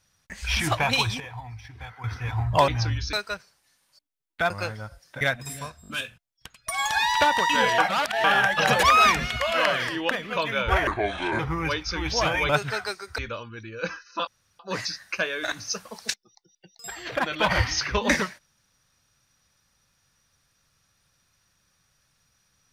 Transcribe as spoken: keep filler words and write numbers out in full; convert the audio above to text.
Shoot, Fat Boy, stay at home. Shoot, Fat Boy, stay at home. Oh, so you see? Go, go. Bad Boy. Got it. Bad Boy. You want Congo? Wait till you see that on video. Fat Boy just K O'd himself. And then let him score.